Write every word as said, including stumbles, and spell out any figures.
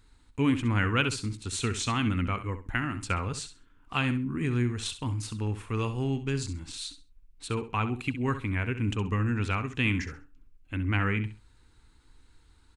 Owing to my reticence to Sir Simon about your parents, Alice, I am really responsible for the whole business. So I will keep working at it until Bernard is out of danger and married